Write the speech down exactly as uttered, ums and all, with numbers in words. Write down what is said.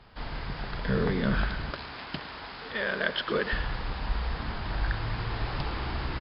There we go. Yeah, that's good.